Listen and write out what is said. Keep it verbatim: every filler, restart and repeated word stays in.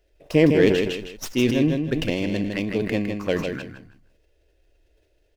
Cambridge, Stephen became an Anglican clergyman.